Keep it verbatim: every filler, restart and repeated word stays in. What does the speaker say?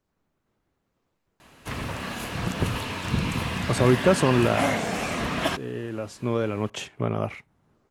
Pues ahorita son las, eh, las nueve de la noche, van a dar.